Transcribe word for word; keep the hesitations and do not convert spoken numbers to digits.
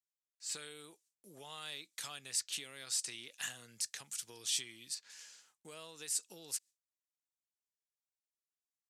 So why kindness, curiosity and comfortable shoes? Well, this all